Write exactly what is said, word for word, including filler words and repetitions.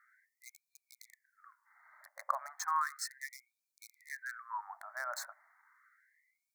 E cominciò a insegnare il dell'uomo doveva sapere.